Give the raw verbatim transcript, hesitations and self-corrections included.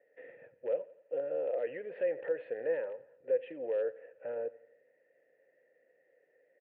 Well, uh, are you the same person now that you were uh,